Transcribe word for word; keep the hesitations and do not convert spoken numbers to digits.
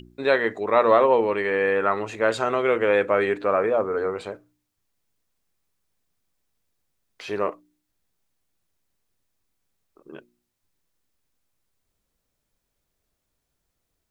Tendría que currar o algo, porque la música esa no creo que le dé para vivir toda la vida, pero yo qué sé. Si lo...